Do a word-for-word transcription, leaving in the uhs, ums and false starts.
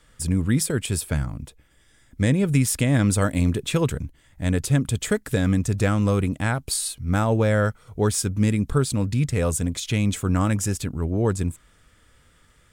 New research has found many of these scams are aimed at children and attempt to trick them into downloading apps, malware, or submitting personal details in exchange for non-existent rewards. And